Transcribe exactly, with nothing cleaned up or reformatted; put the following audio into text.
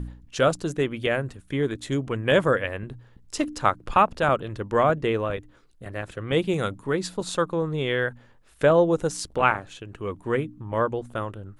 Just as they began to fear the tube would never end, Tick-Tock popped out into broad daylight, and after making a graceful circle in the air, fell with a splash into a great marble fountain.